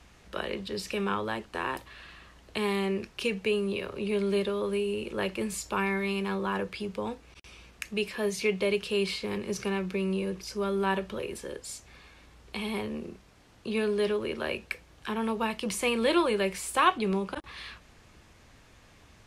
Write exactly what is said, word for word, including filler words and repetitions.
but it just came out like that. And keep being you. You're literally like inspiring a lot of people, because your dedication is gonna bring you to a lot of places. And you're literally like, I don't know why I keep saying literally, like, stop, Yamilka.